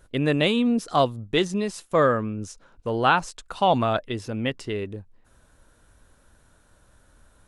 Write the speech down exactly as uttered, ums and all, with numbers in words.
In the names of business firms, the last comma is omitted.